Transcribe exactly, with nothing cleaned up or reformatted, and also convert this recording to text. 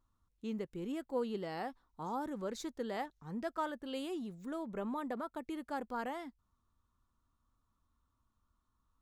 இந்த பெரிய கோயில ஆறு வருஷத்துல அந்த காலத்திலேயே இவ்ளோ பிரம்மாண்டமா கட்டிருக்கார் பாரேன்.